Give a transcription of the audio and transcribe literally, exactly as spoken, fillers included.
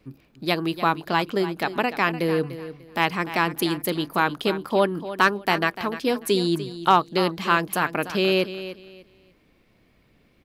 ยังมีความคล้ายคลึงกับมาตรการเดิมแต่ทางการจีนจะมีความเข้มข้นตั้งแต่นักท่องเที่ยวจีนออกเดินทางจากประเทศ